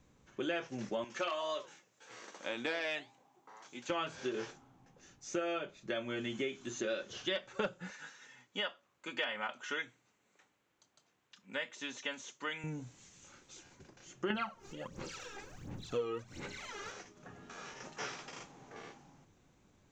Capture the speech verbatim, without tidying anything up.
We're left with one card, and then he tries to search, then we'll negate the search. Yep. Yep, good game actually. Next is against Spring Sprinter. Yep. So